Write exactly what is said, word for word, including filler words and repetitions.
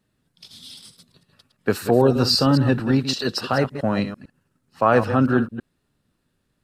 Before the sun had reached its high point, five hundred